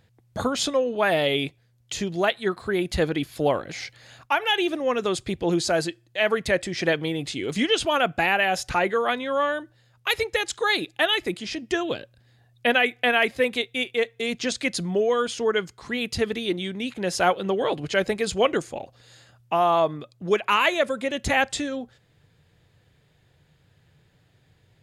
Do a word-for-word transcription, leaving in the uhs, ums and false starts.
personal way to let your creativity flourish. I'm not even one of those people who says every tattoo should have meaning to you. If you just want a badass tiger on your arm, I think that's great, and I think you should do it. And I and I think it it it just gets more sort of creativity and uniqueness out in the world, which I think is wonderful. Um, would I ever get a tattoo?